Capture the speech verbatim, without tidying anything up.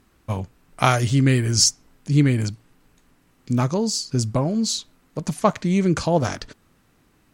Oh, uh, he made his he made his knuckles, his bones. What the fuck do you even call that?